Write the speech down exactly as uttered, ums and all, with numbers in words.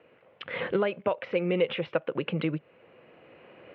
light boxing miniature stuff that we can do. We